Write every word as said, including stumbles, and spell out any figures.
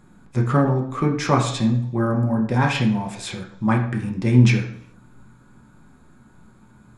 The colonel could trust him where a more dashing officer might be in danger.